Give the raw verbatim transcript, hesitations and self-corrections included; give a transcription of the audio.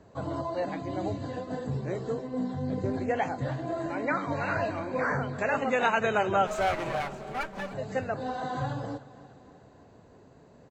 الطير حقنا انتوا انتوا الجلحه كلام الجلحه ده الاغلاق ساقط ما تتكلم.